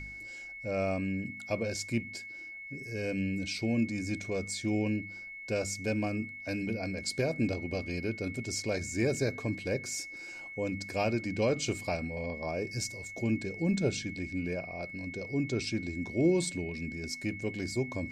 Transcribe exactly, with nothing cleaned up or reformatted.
Ähm, aber es gibt ähm, schon die Situation, dass wenn man ein, mit einem Experten darüber redet, dann wird es gleich sehr, sehr komplex. Und gerade die deutsche Freimaurerei ist aufgrund der unterschiedlichen Lehrarten und der unterschiedlichen Großlogen, die es gibt, wirklich so komplex,